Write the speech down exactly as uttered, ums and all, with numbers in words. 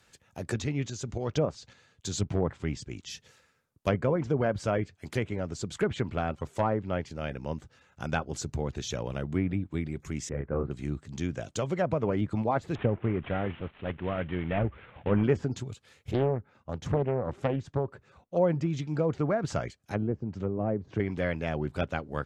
and continue to support us to support free speech by going to the website and clicking on the subscription plan for five ninety-nine a month, and that will support the show. And I really, really appreciate those of you who can do that. Don't forget, by the way, you can watch the show free of charge, just like you are doing now, or listen to it here on Twitter or Facebook, or indeed you can go to the website and listen to the live stream there now. We've got that working.